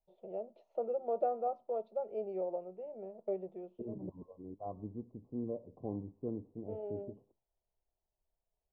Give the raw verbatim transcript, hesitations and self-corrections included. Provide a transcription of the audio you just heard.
Yani sanırım modern dans bu açıdan en iyi olanı değil mi? Öyle diyorsun. Ya vücut için ve kondisyon için, estetik Hmm.